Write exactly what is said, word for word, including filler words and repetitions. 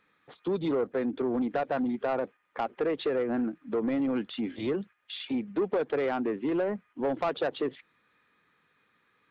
studiilor pentru unitatea militară ca trecere în domeniul civil și după trei ani de zile vom face acest